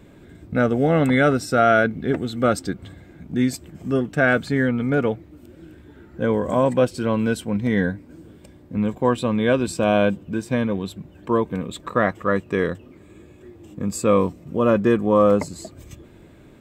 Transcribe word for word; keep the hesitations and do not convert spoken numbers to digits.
Now the one on the other side, it was busted. These little tabs here in the middle, they were all busted on this one here. And of course on the other side, this handle was broken. It was cracked right there. And so what I did was